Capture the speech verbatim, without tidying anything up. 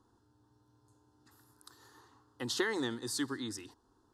And sharing them is super easy.